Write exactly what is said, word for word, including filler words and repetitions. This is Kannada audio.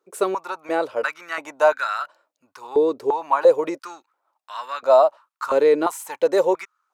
ಸಮುದ್ರದ್ ಮ್ಯಾಲ್ ಹಡಗಿನ್ಯಾಗಿದ್ದಾಗ ಧೋ ಧೋ ಮಳಿ ಹೊಡಿತು. ಅವಾಗ ಖರೆನ ಸೆಟದೇ ಹೋಗಿತ್ತು.